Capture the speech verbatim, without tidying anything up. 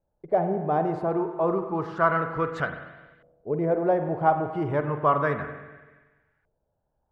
काही मानिसहरू अरूको शरण खोज्छन्, उनीहरूलाई मुखामुखी हेर्नु पर्दैन।